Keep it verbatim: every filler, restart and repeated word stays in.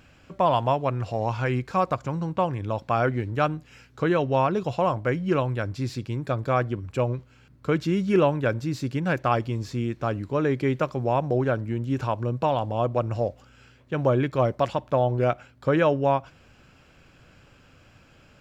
巴拿馬運河係卡特總統當年落敗嘅原因。佢又話呢個可能比伊朗人質事件更加嚴重。佢指伊朗人質事件係大件事，但如果你記得嘅話，冇人願意談論巴拿馬運河，因為呢個係不恰當嘅。佢又話